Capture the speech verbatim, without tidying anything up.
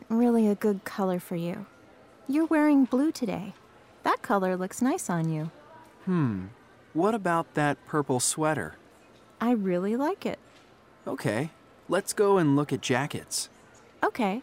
really a good color for you. You're wearing blue today. That color looks nice on you. Hmm. What about that purple sweater? I really like it. Okay. Let's go and look at jackets. Okay.